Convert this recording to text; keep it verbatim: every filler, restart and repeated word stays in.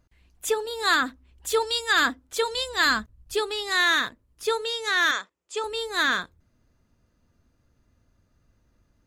救命啊！救命啊！救命啊！救命啊！救命啊！救命啊！